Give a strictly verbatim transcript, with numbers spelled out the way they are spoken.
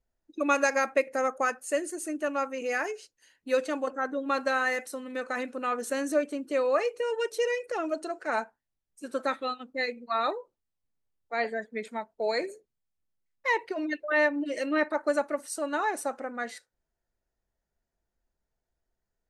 Uma da H P que estava quatrocentos e sessenta e nove reais e eu tinha botado uma da Epson no meu carrinho por novecentos e oitenta e oito, eu vou tirar então, vou trocar. Se tu tá falando que é igual, faz a mesma coisa. É porque o meu não é, não é para coisa profissional, é só para mais.